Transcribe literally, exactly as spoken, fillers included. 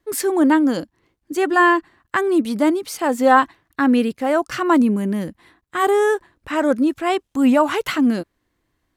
आं सोमोनाङो जेब्ला आंनि बिदानि फिसाजोआ आमेरिकायाव खामानि मोनो आरो भारतनिफ्राय बैयावहाय थाङो।